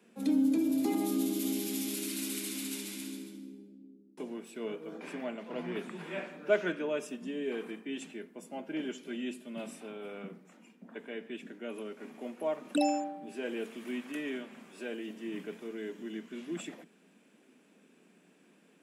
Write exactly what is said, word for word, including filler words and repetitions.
Чтобы все это максимально прогреть. Так родилась идея этой печки. Посмотрели, что есть у нас э, такая печка газовая, как Компар. Взяли оттуда идею, взяли идеи, которые были в предыдущих